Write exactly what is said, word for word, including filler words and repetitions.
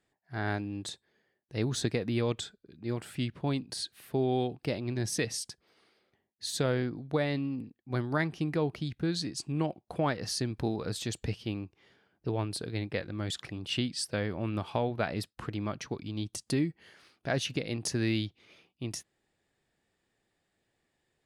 and they also get the odd the odd few points for getting an assist. So when when ranking goalkeepers, it's not quite as simple as just picking the ones that are going to get the most clean sheets, though on the whole that is pretty much what you need to do. But as you get into the into